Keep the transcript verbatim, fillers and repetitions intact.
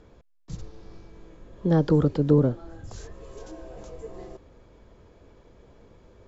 natura ты дура